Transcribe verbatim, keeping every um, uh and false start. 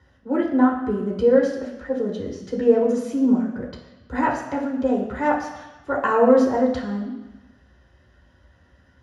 Would it not be the dearest of privileges to be able to see Margaret, perhaps every day, perhaps for hours at a time?